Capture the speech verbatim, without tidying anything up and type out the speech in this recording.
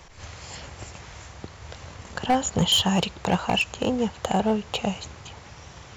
красный шарик прохождение второй части